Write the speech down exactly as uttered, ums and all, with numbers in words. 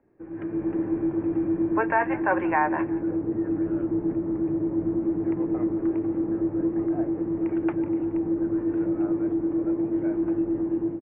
Boa tarde, muito obrigada.